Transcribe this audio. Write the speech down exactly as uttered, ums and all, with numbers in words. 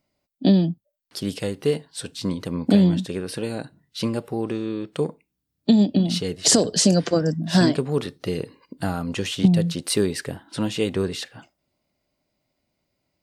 うん、切り替えてそっちに多分向かいましたけど、うん、それがシンガポールと試合でした、うんうん、そう、シンガポール。シンガポールって、はい、あ女子たち強いですか、うん、その試合どうでしたか？